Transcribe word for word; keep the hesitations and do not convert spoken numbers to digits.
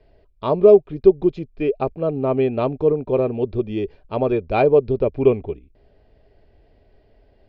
আমরাও কৃতজ্ঞচিত্তে আপনার নামে নামকরণ করার মধ্য দিয়ে আমাদের দায়বদ্ধতা পূরণ করি।